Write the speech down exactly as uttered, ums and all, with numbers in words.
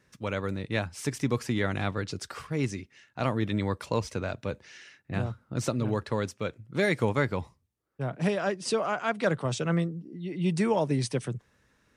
whatever. And they, yeah, sixty books a year on average. That's crazy. I don't read anywhere close to that, but yeah, yeah. It's something to yeah. work towards. But very cool, very cool. Yeah. Hey, I, so I, I've got a question. I mean, you, you do all these different